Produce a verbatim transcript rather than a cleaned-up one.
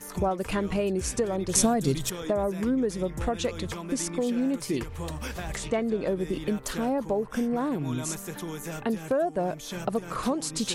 While the campaign is still undecided, there are rumors of a project of fiscal unity extending over the entire Balkan lands, and further, of a constitution